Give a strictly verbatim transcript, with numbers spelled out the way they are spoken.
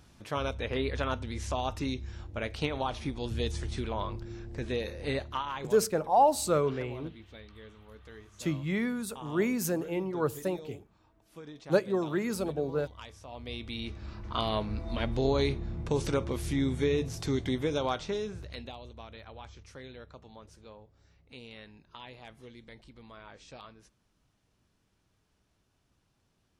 I try not to hate, I try not to be salty, but I can't watch people's vids for too long because it, it. I. This can also mean three, so, to use um, reason in your thinking. Let your reasonableness. I saw maybe um, my boy posted up a few vids, two or three vids. I watched his, and that was about it. I watched a trailer a couple months ago, and I have really been keeping my eyes shut on this.